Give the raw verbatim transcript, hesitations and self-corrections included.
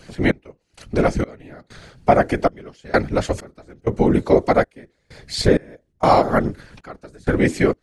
crecimiento de la ciudadanía, para que también lo sean las ofertas de empleo público, para que se hagan cartas de servicio